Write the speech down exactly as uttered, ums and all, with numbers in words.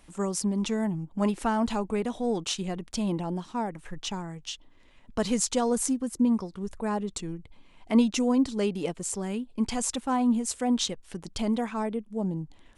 of Rosamond Jernam when he found how great a hold she had obtained on the heart of her charge. But his jealousy was mingled with gratitude, and he joined Lady Eversleigh in testifying his friendship for the tender-hearted woman